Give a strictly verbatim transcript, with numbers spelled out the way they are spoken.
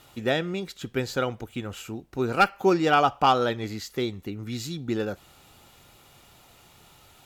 Deming ci penserà un pochino su, poi raccoglierà la palla inesistente, invisibile da